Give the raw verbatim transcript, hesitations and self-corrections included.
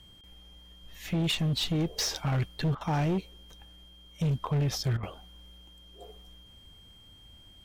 Fish and chips are too high in cholesterol.